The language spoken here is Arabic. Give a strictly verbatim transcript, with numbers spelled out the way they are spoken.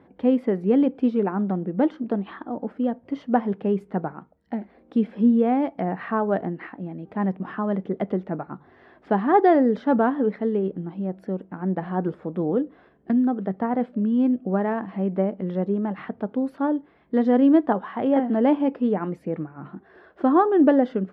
كيسز يلي بتيجي لعندهم ببلشوا بدهم يحققوا فيها بتشبه الكيس تبعها أه. كيف هي حاول يعني كانت محاولة القتل تبعها. فهذا الشبه بيخلي انه هي تصير عندها هذا الفضول انه بدها تعرف مين وراء هيدا الجريمة لحتى توصل لجريمتها وحقيقة انه ليه هيك هي عم يصير معها. فهون بنبلش